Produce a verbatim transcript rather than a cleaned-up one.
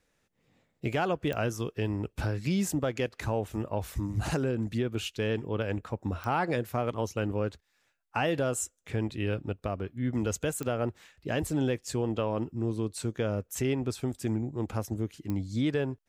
Egal, ob ihr also in Paris ein Baguette kaufen, auf Malle ein Bier bestellen oder in Kopenhagen ein Fahrrad ausleihen wollt, all das könnt ihr mit Babbel üben. Das Beste daran, die einzelnen Lektionen dauern nur so circa zehn bis fünfzehn Minuten und passen wirklich in jeden